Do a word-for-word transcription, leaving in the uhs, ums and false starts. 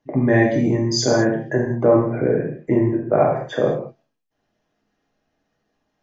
Maggie inside and dump her in the bathtub.